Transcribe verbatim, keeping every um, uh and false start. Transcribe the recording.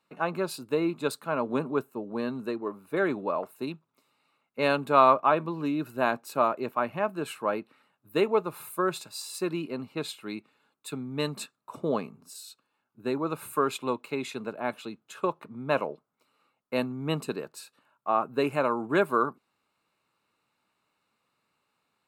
I guess they just kind of went with the wind. They were very wealthy. And uh, I believe that, uh, if I have this right, they were the first city in history to mint coins. They were the first location that actually took metal and minted it. Uh, they had a river